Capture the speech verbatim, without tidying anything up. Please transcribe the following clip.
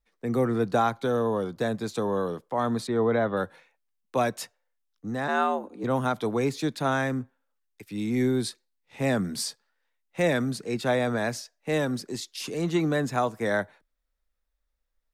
than go to the doctor or the dentist or the pharmacy or whatever. But now you don't have to waste your time if you use Hims. Hims, H I M S, Hims is changing men's healthcare